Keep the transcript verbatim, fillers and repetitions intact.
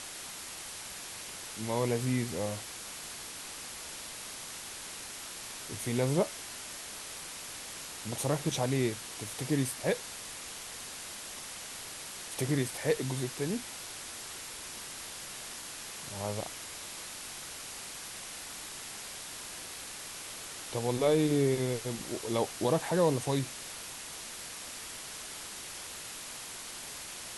ما هو لذيذ اه. الفيل الازرق ما اتفرجتش عليه، تفتكر يستحق؟ تفتكر يستحق الجزء التاني؟ آه لا. طب والله، لو وراك حاجة ولا فاضي؟